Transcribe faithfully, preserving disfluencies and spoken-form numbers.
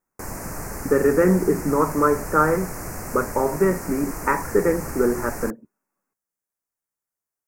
The revenge is not my style, but obviously accidents will happen.